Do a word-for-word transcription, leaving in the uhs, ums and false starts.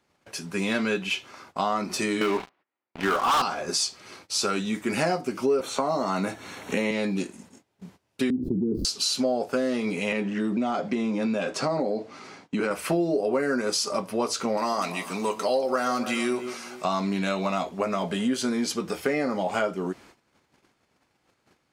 the image onto your eyes. So you can have the glyphs on, and due to this small thing and you not being in that tunnel, you have full awareness of what's going on. You can look all around you. Um, you know, when I when I'll be using these with the Phantom, I'll have the